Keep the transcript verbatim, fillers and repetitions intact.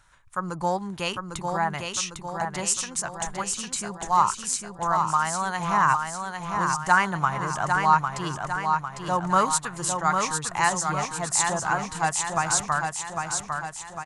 From the Golden Gate from the to Golden Greenwich, Gate to Greenwich, a distance of twenty-two blocks, or a mile and a half, was dynamited a block deep, though most of the structures as yet had stood untouched by sparks.